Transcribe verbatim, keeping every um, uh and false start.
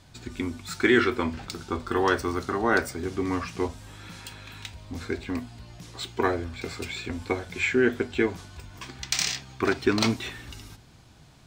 с таким скрежетом как-то открывается, закрывается. Я думаю, что мы с этим справимся совсем. Так, еще я хотел протянуть